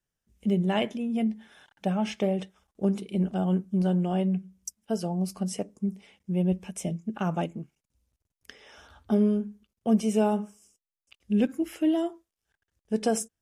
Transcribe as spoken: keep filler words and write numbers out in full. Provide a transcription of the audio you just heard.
in den Leitlinien darstellt und in euren, unseren neuen Versorgungskonzepten, wie wir mit Patienten arbeiten. Und dieser Lückenfüller wird das